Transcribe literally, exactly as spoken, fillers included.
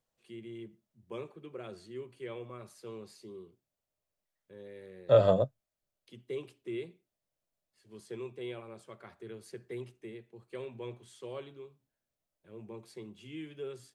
adquirir Banco do Brasil, que é uma ação assim, é, uhum. que tem que ter. Se você não tem ela na sua carteira, você tem que ter, porque é um banco sólido, é um banco sem dívidas,